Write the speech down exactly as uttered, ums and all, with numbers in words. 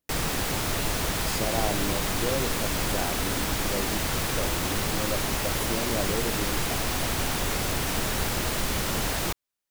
Saranno geolocalizzati dai dispositivi nell'applicazione a loro dedicata.